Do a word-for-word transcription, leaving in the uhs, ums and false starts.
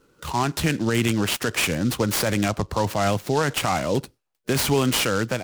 content rating restrictions when setting up a profile for a child. This will ensure that